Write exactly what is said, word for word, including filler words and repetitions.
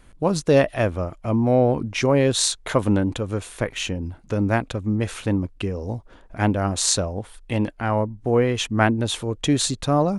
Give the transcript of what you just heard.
Was there ever a more joyous covenant of affection than that of Mifflin McGill and ourself in our boyish madness for Tusitala?